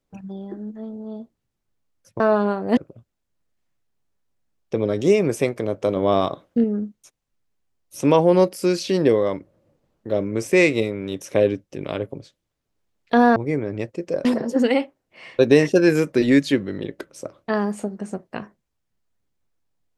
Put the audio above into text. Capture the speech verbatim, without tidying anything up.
あれやんないね。ああ、でもな、ゲームせんくなったのは、うん。スマホの通信量が、が無制限に使えるっていうのはあれかもしれあない。もうゲーム何やってたやあ、ろ。なるほどね。電車でずっと YouTube 見るからさ。ああ、そっかそっか。